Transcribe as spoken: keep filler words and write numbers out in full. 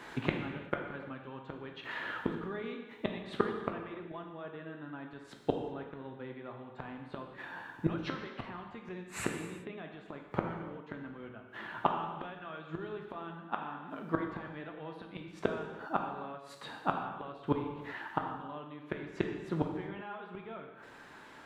He came and I baptized my daughter, which was great in experience, but I made it one word in and then I just spoke like a little baby the whole time. So I'm not sure if it counted because I didn't say anything. I just like put her in the water and then we were done. Um, but no, it was really fun. Um, a great time. We had an awesome Easter uh, last uh, last week. Um, a lot of new faces. So we're figuring out as we go.